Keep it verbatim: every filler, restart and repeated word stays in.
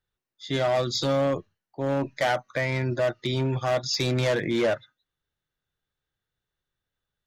She also co-captained the team her senior year.